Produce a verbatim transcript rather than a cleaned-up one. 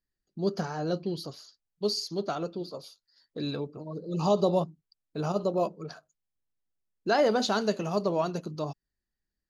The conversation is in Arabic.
متعة لا توصف. بص، متعة لا توصف. ال- والهضبة. الهضبة والح... لا يا باشا، عندك الهضبة وعندك الظهر.